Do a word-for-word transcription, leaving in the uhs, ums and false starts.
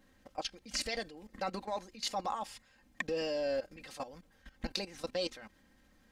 als ik hem iets verder doe, dan doe ik hem altijd iets van me af, de microfoon. Dan klinkt het wat beter.